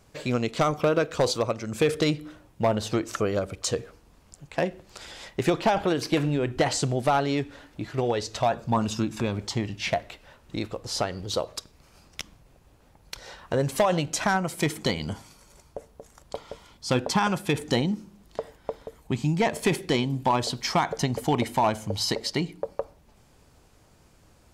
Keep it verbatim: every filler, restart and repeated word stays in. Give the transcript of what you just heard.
Checking on your calculator, cos of one hundred fifty minus root three over two. Okay. If your calculator is giving you a decimal value, you can always type minus root three over two to check that you've got the same result. And then finally, tan of fifteen. So tan of fifteen, we can get fifteen by subtracting forty-five from sixty.